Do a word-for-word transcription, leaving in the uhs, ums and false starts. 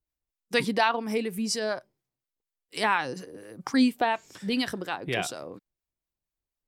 dat je daarom hele vieze ja, prefab dingen gebruikt ja. of zo.